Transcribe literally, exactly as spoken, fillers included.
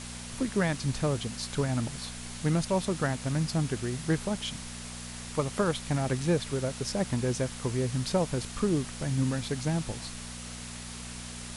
If we grant intelligence to animals, we must also grant them in some degree reflection, for the first cannot exist without the second, as F. Cuvier himself has proved by numerous examples.